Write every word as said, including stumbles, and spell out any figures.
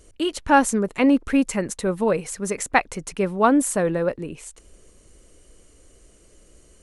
Each person with any pretense to a voice was expected to give one solo at least.